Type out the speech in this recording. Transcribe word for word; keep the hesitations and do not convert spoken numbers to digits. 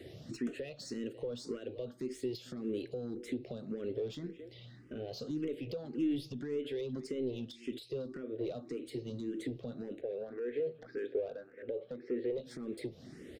three tracks, and of course a lot of bug fixes from the old two point one version. Uh, so even if you don't use the bridge or Ableton, you should still probably update to the new two point one point one version, because there's a lot of bug fixes in it from two,